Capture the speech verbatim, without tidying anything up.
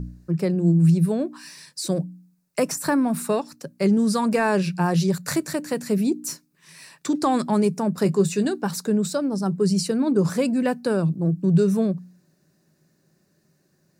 dans lesquelles nous vivons sont extrêmement fortes. Elles nous engagent à agir très, très, très, très vite, tout en, en étant précautionneux parce que nous sommes dans un positionnement de régulateur. Donc, nous devons